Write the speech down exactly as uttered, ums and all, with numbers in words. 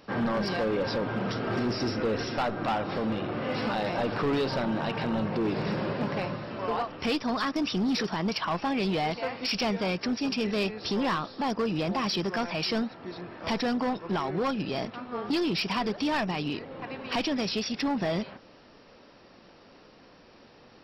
North yeah. Korea. So this is the sad part for me. I, I'm curious and I cannot do it. Okay. 陪同阿根廷艺术团的朝方人员是站在中间这位平壤外国语言大学的高材生，他专攻老挝语言，英语是他的第二外语，还正在学习中文。